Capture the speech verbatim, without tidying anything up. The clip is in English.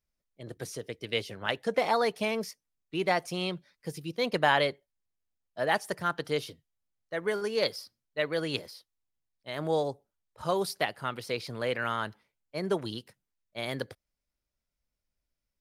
in the Pacific Division, right? Could the L A Kings be that team? Because if you think about it, uh, that's the competition. That really is. That really is. And we'll post that conversation later on in the week. And the